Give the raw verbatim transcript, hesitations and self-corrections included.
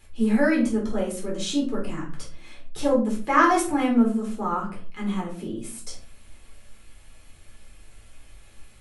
He hurried to the place where the sheep were kept, killed the fattest lamb of the flock, and had a feast.